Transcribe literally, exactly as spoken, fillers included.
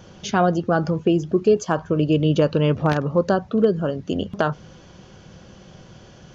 সামাজিক মাধ্যম ফেসবুকে ছাত্রলীগের নির্যাতনের ভয়াবহতা তুলে ধরেন তিনি।